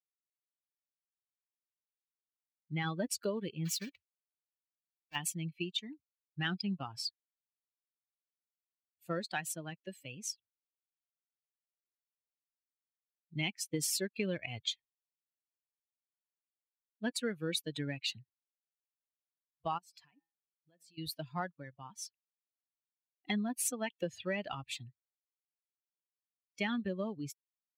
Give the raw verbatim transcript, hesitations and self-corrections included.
Now let's go to Insert, Fastening Feature, Mounting Boss. First, I select the face. Next, this circular edge. Let's reverse the direction. Boss type, let's use the hardware boss. And let's select the thread option. Down below, we